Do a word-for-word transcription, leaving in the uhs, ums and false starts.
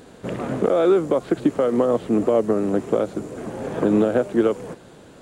Well, I live about sixty-five miles from the Bob Run in Lake Placid, and I have to get up